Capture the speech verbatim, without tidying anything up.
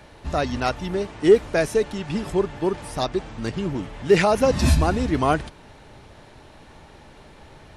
तैनाती में एक पैसे की भी खुर्द बुर्द साबित नहीं हुई, लिहाजा जिस्मानी रिमांड